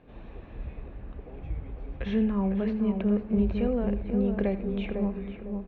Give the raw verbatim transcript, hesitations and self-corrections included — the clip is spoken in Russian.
жена, у вас нету ни тела, ни играть, ничего.